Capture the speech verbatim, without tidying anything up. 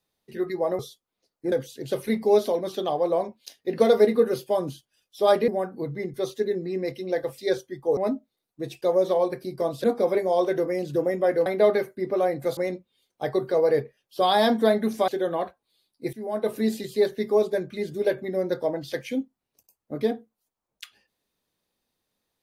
Security one oh one. You know, it's, it's a free course, almost an hour long. It got a very good response. So I did want, would be interested in me making like a C S P course one, which covers all the key concepts, you know, covering all the domains, domain by domain. Find out if people are interested in, I could cover it. So I am trying to find it or not. If you want a free C S P course, then please do let me know in the comment section. Okay.